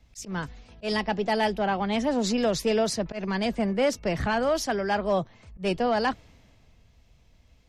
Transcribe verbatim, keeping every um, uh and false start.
En la capital altoaragonesa, eso sí, los cielos permanecen despejados a lo largo de toda la